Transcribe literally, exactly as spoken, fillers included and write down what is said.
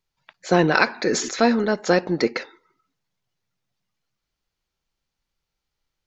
Seine Akte ist zweihundert Seiten dick.